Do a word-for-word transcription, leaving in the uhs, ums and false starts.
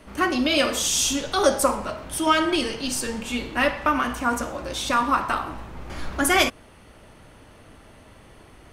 它里面有十二种的专利的益生菌来帮忙调整我的消化道。我在